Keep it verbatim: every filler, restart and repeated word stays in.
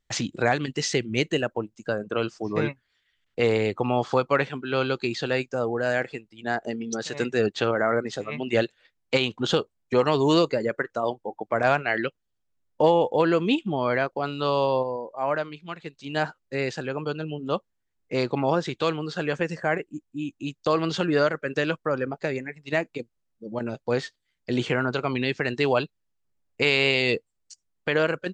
así, realmente se mete la política dentro del fútbol, Sí, eh, como fue, por ejemplo, lo que hizo la dictadura de Argentina en sí, mil novecientos setenta y ocho, ¿verdad? Organizando el sí, Mundial, e incluso yo no dudo que haya apretado un poco para ganarlo. O, o lo mismo, ¿verdad? Cuando ahora mismo Argentina eh, salió campeón del mundo, eh, como vos decís, todo el mundo salió a festejar y, y, y todo el mundo se olvidó de repente de los problemas que había en Argentina, que bueno, después eligieron otro camino diferente igual. Eh, pero de repente